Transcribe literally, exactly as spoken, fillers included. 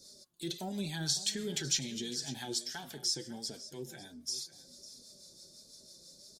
It only has two interchanges and has traffic signals at both ends.